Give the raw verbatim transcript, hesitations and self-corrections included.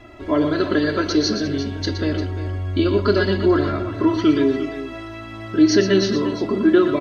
వాళ్ళ మీద ప్రయోగాలు చేశారని చెప్పారు. ఏ ఒక్కదానికి కూడా ప్రూఫ్లు లేవు. రీసెంట్ డేస్లో ఒక వీడియో